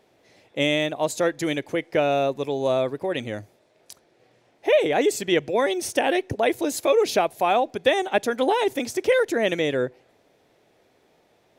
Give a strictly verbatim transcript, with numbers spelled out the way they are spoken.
And I'll start doing a quick uh, little uh, recording here. Hey, I used to be a boring, static, lifeless Photoshop file, but then I turned to live thanks to Character Animator.